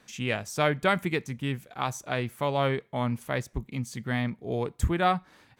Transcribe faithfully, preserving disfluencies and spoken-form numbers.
year. So don't forget to give us a follow on Facebook, Instagram, or Twitter.